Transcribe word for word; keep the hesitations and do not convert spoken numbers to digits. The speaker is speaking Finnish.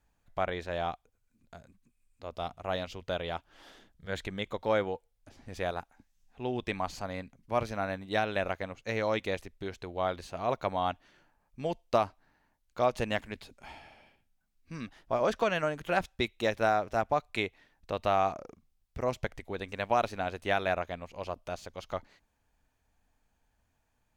Parise ja äh, tota, Ryan Suter ja myöskin Mikko Koivu siellä luutimassa, niin varsinainen jälleenrakennus ei oikeasti pysty Wildissa alkamaan, mutta Galchenyuk nyt, hmm, vai olisiko ne noin draft-pikki ja tämä, tämä pakki tota, prospekti kuitenkin ne varsinaiset jälleenrakennusosat tässä, koska